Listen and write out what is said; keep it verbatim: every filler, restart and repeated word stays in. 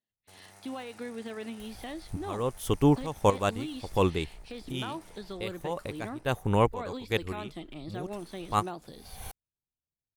Do I agree with everything he says? No. Bharat চতুৰ্থ But at সৰ্বাধিক least সফল দেশ। his E mouth is a little এশ bit cleaner, একাশীটা সোণৰ or at least পদককে the ধৰি content is. I মুঠ won't say his পাঁচ mouth is.